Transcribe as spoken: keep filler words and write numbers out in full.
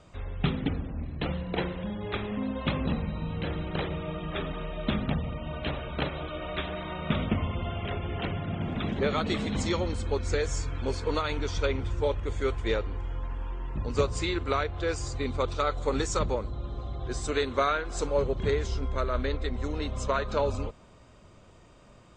Der Ratifizierungsprozess muss uneingeschränkt fortgeführt werden. Unser Ziel bleibt es, den Vertrag von Lissabon bis zu den Wahlen zum Europäischen Parlament im Juni zweitausend